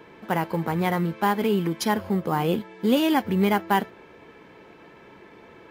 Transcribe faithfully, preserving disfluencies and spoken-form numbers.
para acompañar a mi padre y luchar junto a él. Lee la primera parte.